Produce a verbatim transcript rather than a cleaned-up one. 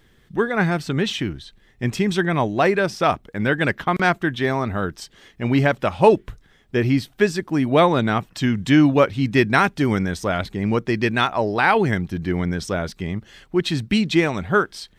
we're going to have some issues. And teams are going to light us up, and they're going to come after Jalen Hurts. And we have to hope that he's physically well enough to do what he did not do in this last game, what they did not allow him to do in this last game, which is be Jalen Hurts.